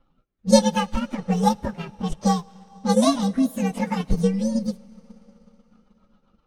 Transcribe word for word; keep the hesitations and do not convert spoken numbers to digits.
Viene datato a quell'epoca perché è nera in cui sono trovati gli uomini di